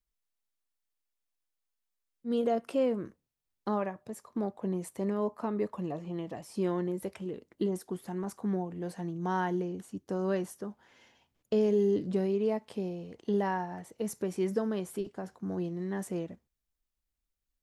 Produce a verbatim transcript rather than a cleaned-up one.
Mira que ahora, pues como con este nuevo cambio con las generaciones, de que le- les gustan más como los animales y todo esto, el, yo diría que las especies domésticas, como vienen a ser